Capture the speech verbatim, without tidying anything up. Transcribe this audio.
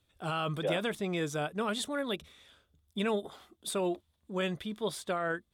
Um, but yeah. the other thing is, uh, no, I was just wondering, like, you know, so when people start